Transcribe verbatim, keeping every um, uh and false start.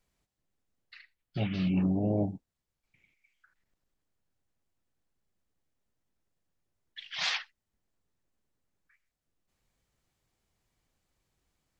โอ้โห